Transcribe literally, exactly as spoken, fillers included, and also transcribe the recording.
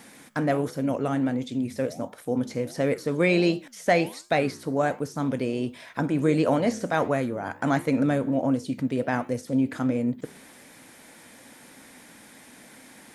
And they're also not line managing you, so it's not performative. So it's a really safe space to work with somebody and be really honest about where you're at. And I think the more honest you can be about this when you come in,